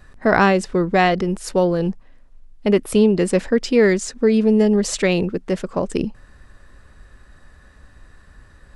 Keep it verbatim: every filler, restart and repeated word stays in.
Her eyes were red and swollen, and it seemed as if her tears were even then restrained with difficulty.